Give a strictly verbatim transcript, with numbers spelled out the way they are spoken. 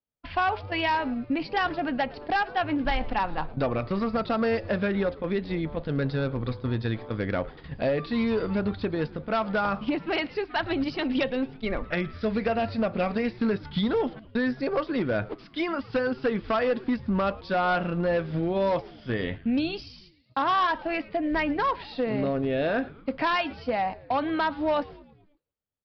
Fałsz, to ja myślałam, żeby zdać prawda, więc daję prawda. Dobra, to zaznaczamy Eweli odpowiedzi i potem będziemy po prostu wiedzieli, kto wygrał. E, czyli według ciebie jest to prawda? Jest moje trzysta pięćdziesiąt jeden skinów. Ej, co wy gadacie? Naprawdę jest tyle skinów? To jest niemożliwe. Skin Sensei Fire Fist ma czarne włosy. Miś? A, to jest ten najnowszy. No nie? Czekajcie, on ma włosy.